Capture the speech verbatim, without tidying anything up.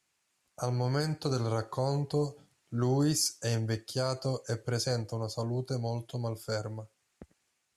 Al momento del racconto, Louis è invecchiato e presenta una salute molto malferma.